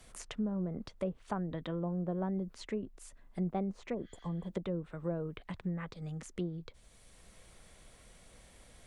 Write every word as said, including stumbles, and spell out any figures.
next moment they thundered along the London streets and then straight onto the Dover Road at maddening speed.